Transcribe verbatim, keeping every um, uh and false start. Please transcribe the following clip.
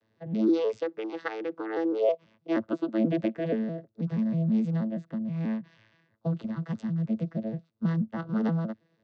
離乳食に入る頃にやっと外に出てくるみたいなイメージなんですかね。大きな赤ちゃんが出てくる。まだまだまだ